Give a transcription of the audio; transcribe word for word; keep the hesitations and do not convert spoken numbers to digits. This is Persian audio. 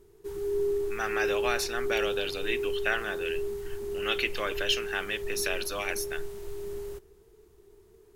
محمد آقا اصلا برادرزاده دختر نداره. اونا که طایفه‌شون همه پسرزا هستن.